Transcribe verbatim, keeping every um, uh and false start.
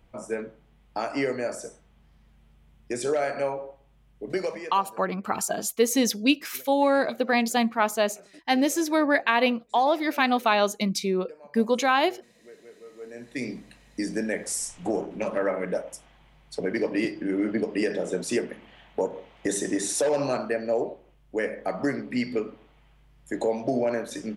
them and hear me say. You see right now, offboarding process. This is week four of the brand design process. And this is where we're adding all of your final files into Google Drive. When they think is the next goal, nothing wrong with that. So we big up the we big up the haters them see me. But you see this sound man them now, where I bring people to come boo and them sitting